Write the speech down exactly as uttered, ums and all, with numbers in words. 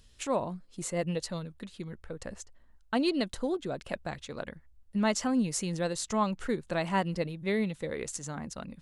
"Draw," he said in a tone of good-humoured protest. "I needn't have told you I'd kept back your letter, and my telling you seems rather strong proof that I hadn't any very nefarious designs on you."